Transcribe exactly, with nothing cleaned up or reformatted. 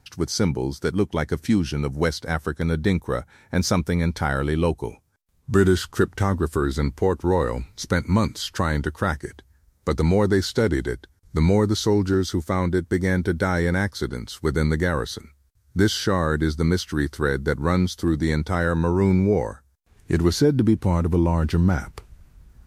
with symbols that look like a fusion of West African Adinkra and something entirely local. British cryptographers in Port Royal spent months trying to crack it, but the more they studied it, the more the soldiers who found it began to die in accidents within the garrison. This shard is the mystery thread that runs through the entire Maroon War. It was said to be part of a larger map.